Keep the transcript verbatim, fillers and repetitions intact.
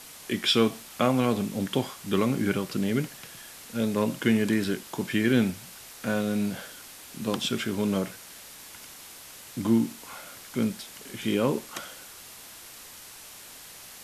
ik zou aanraden om toch de lange U R L te nemen. En dan kun je deze kopiëren en dan surf je gewoon naar goo punt g l.